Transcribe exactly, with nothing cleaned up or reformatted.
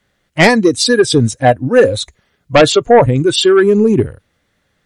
and its citizens at risk by supporting the Syrian leader.